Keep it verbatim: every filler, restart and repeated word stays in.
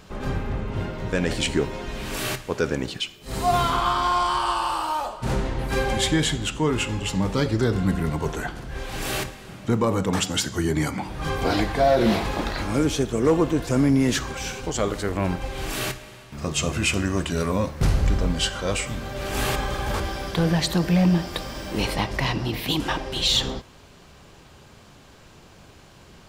Δεν έχεις γιο. Ποτέ δεν είχες. Τη σχέση της κόρης σου με το Σταματάκη δεν την εγκρίνω ποτέ. Δεν πάμε όμως να στην οικογένειά μου. Παλικάρι μου. Μου έδωσε το λόγο του ότι θα μείνει ήσυχος. Πώς άλλαξε γνώμη? Θα τους αφήσω λίγο καιρό και όταν ησυχάσουν. Το δα στο βλέμμα του. Δεν θα κάνει βήμα πίσω.